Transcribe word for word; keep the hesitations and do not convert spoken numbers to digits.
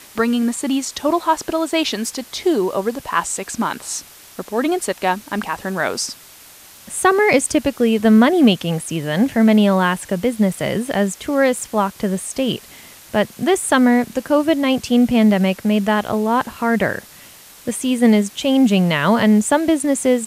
bringing the city's total hospitalizations to two over the past six months. Reporting in Sitka, I'm Catherine Rose. Summer is typically the money-making season for many Alaska businesses as tourists flock to the state. But this summer, the covid nineteen pandemic made that a lot harder. The season is changing now, and some businesses